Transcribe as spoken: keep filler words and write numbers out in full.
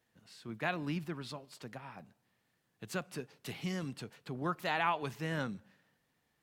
So we've got to leave the results to God. It's up to, to him to, to work that out with them.